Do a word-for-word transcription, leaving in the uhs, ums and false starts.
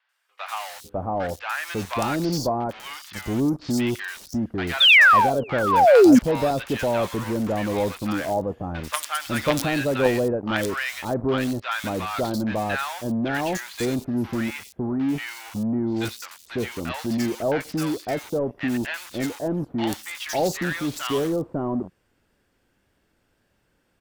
The Howl. The Howl. For Diamond Box Bluetooth speakers. speakers. I gotta tell you, I play basketball at the gym down the road from me all the time. And sometimes I go late at night. I bring my Diamond Box, and now they're introducing three new systems. The new L two, X L two, and M two all feature stereo sound